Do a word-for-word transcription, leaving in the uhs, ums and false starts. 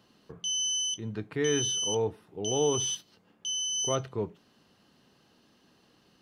In the case of lost quadcopter